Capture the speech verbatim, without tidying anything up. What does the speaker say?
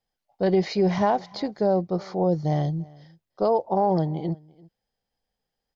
But if you have to go before then, go on in